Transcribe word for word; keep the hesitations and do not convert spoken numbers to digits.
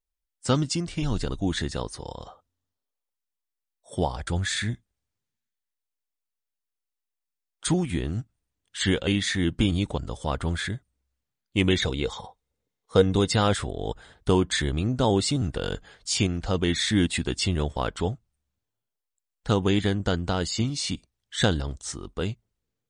咱们今天要讲的故事叫做化妆师。朱云是 A 市殡仪馆的化妆师，因为手艺好，很多家属都指名道姓的请他为逝去的亲人化妆。他为人胆大心细，善良慈悲，